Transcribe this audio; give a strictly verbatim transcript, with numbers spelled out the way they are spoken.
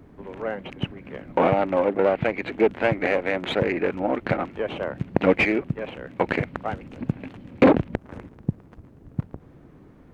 little ranch this weekend. Well, I know it, but I think it's a good thing to have him say he doesn't want to come. Yes, sir. Don't you? Yes, sir. Okay. Bye.